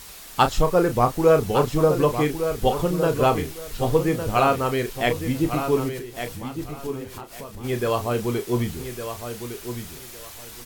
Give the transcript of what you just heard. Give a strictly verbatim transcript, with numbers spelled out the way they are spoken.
আজ সকালে বাঁকুড়ার বড়জোড়া ব্লকের বখন্না গ্রামে সহদেব ধারা নামের এক বিজেপি কর্মীর এক বিজেপি কর্মীর হাত পা ভেঙে দেওয়া হয় বলে অভিযোগ দেওয়া হয় বলে অভিযোগ